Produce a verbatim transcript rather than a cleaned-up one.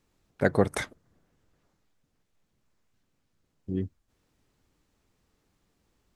Está corta. Sí.